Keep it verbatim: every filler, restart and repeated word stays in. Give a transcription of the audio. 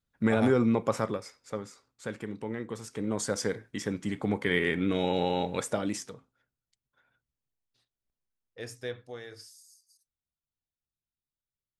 Me da miedo Ajá. el no pasarlas, ¿sabes? O sea, el que me pongan cosas que no sé hacer y sentir como que no estaba listo. Este, pues.